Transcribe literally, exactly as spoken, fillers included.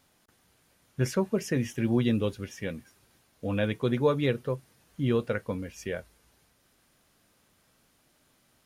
El software se distribuye en dos versiones, una de código abierto y otra comercial.